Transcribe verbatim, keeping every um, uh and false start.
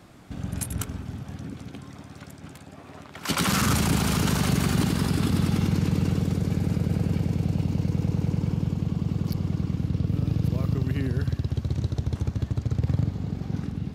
Walk over here.